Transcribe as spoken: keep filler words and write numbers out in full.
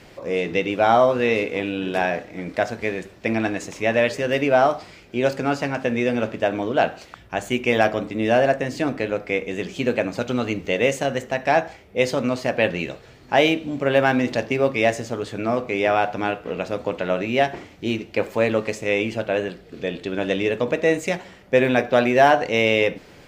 Eh, derivados de, en, la, en caso que tengan la necesidad de haber sido derivados, y los que no se han atendido en el hospital modular. Así que la continuidad de la atención, que es, lo que es el giro que a nosotros nos interesa destacar, eso no se ha perdido. Hay un problema administrativo que ya se solucionó, que ya va a tomar razón Contraloría y que fue lo que se hizo a través del, del Tribunal de Libre Competencia, pero en la actualidad eh,